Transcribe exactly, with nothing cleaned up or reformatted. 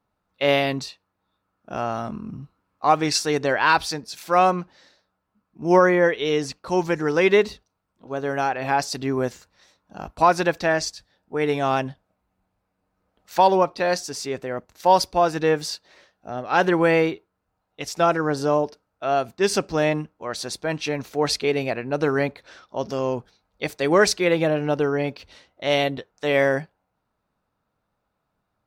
and um, obviously their absence from Warrior is COVID related, whether or not it has to do with a positive test, waiting on follow-up tests to see if they are false positives. Um, either way, it's not a result of discipline or suspension for skating at another rink, although if they were skating at another rink and their